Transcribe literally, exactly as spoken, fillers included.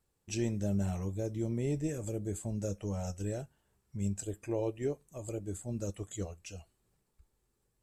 Leggenda analoga, Diomede avrebbe fondato Adria, mentre Clodio avrebbe fondato Chioggia.